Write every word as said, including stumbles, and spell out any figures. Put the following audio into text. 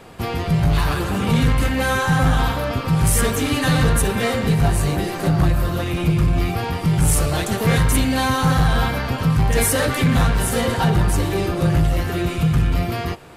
ساكن مع نزل علم زي الورد.